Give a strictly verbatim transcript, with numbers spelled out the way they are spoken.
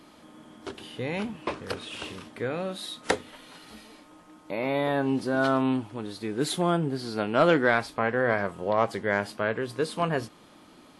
Okay, there she goes. And um, we'll just do this one. This is another grass spider. I have lots of grass spiders. This one has